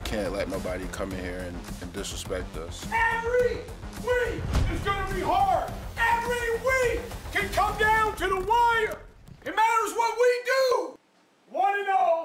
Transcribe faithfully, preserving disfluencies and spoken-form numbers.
Can't let nobody come in here and, and disrespect us. Every week is gonna be hard. Every week can come down to the wire. It matters what we do. One and all.